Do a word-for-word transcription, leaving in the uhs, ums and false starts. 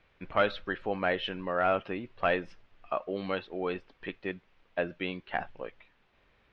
In post-Reformation morality, plays are almost always depicted as being Catholic.